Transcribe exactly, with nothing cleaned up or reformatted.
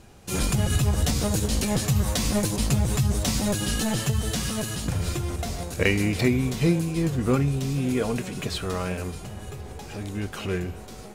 Hey, hey, hey everybody! I wonder if you can guess where I am. I'll give you a clue.